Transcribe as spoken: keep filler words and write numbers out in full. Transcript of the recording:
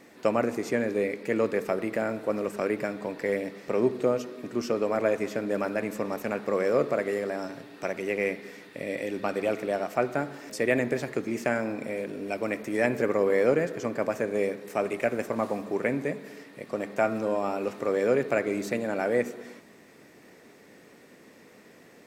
tomar decisiones de qué lote fabrican, cuándo lo fabrican, con qué productos, incluso tomar la decisión de mandar información al proveedor para que llegue, la, para que llegue eh, el material que le haga falta. Serían empresas que utilizan eh, la conectividad entre proveedores, que son capaces de fabricar de forma concurrente, eh, conectando a los proveedores para que diseñen a la vez